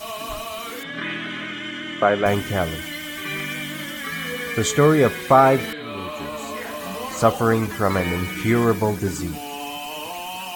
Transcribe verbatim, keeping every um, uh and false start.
by Langkelly. The story of five teenagers suffering from an incurable disease.